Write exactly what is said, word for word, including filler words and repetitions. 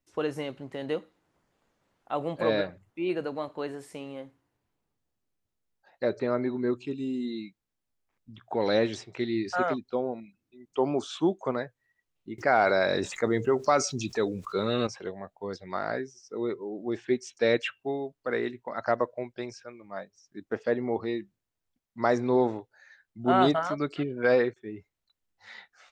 por exemplo, entendeu? Algum problema É. de fígado, alguma coisa assim, é. É, tem um amigo meu que ele de colégio, assim, que ele sei que Ah, ele toma ele toma o suco, né, e cara, ele fica bem preocupado, assim, de ter algum câncer, alguma coisa, mas o o efeito estético pra ele co acaba compensando mais. Ele prefere morrer mais novo, bonito, aham. do que velho e feio.